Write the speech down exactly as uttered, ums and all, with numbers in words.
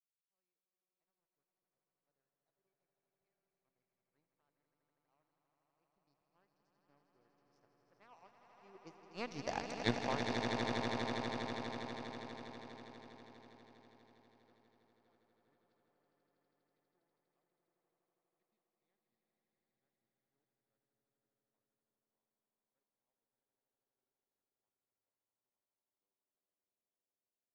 tell you, I don't know if we're, whether it's everyday activity or making green projects or technology, it can be hard just to know where to do stuff. But now all you have to do is Angie that. It's hard to do. Every time they just kick the door out the window. If you Angie that, that is still better than doing the hard stuff on your own. Right now, what you have to do is walk to the car, fill my load,